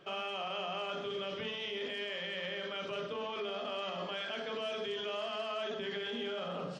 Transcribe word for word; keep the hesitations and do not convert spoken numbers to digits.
तू नबी है मैं बतौला मैं अकबर दी लाज ते गई